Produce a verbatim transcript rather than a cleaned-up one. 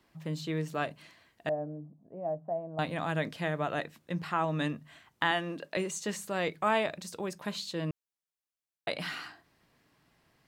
And she was like, um, you know, saying like, you know, I don't care about like empowerment. And it's just like, I just always question, like,